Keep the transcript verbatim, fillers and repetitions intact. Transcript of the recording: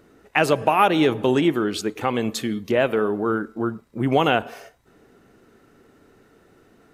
as a body of believers that come in together, we're, we're, we want to